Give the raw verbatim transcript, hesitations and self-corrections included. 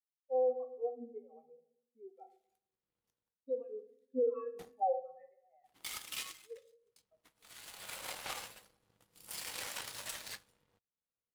โอ้ขอโทษจริงๆอ่ะวันนี้คือแบบคือมันคือร้านโตมาได้ไม่แพง